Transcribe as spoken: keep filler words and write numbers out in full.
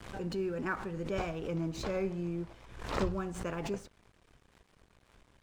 and do an outfit of the day and then show you the ones that I just